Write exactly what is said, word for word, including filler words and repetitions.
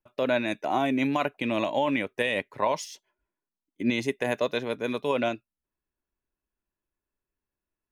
todenneet, että ai niin markkinoilla on jo T-Cross, niin sitten he totesivat, että no tuodaan